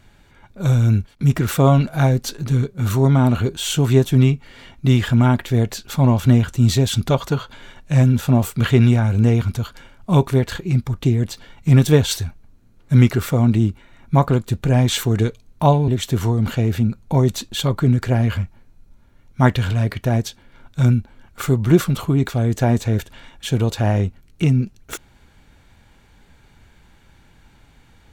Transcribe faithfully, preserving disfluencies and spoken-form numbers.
Een microfoon uit de voormalige Sovjet-Unie die gemaakt werd vanaf negentien zesentachtig en vanaf begin jaren negentig ook werd geïmporteerd in het Westen. Een microfoon die makkelijk de prijs voor de allerliefste vormgeving ooit zou kunnen krijgen, maar tegelijkertijd een verbluffend goede kwaliteit heeft, zodat hij in